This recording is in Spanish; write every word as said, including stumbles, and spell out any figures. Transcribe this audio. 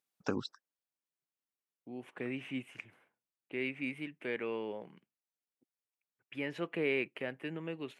¿Te gusta? Uf, qué difícil, qué difícil, pero pienso que que antes no me gustaba